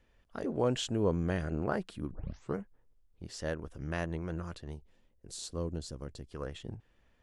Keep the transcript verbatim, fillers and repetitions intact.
"I once knew a man like you, Ruffer," he said with a maddening monotony and slowness of articulation.